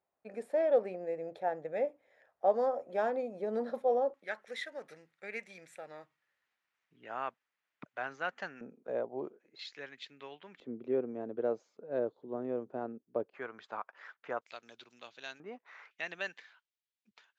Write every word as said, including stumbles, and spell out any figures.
Bilgisayar alayım dedim kendime ama, yani, yanına falan yaklaşamadım, öyle diyeyim sana. Ya, ben zaten, eee, bu işlerin içinde olduğum için biliyorum, yani, biraz, eee, kullanıyorum falan, bakıyorum, işte, ha fiyatlar ne durumda falan diye. Yani, ben